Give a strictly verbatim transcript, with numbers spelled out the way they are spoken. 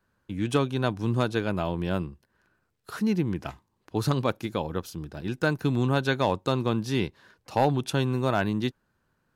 유적이나 문화재가 나오면 큰일입니다. 보상받기가 어렵습니다. 일단 그 문화재가 어떤 건지 더 묻혀있는 건 아닌지